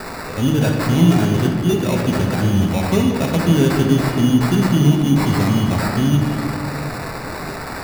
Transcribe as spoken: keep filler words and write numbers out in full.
Moderation ein Rückblick auf die vergangene Woche, daraufhin werde ich in fünf Minuten zusammenfassen,